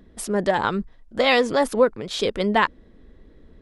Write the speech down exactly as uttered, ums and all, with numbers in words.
Madame, there is less workmanship in that.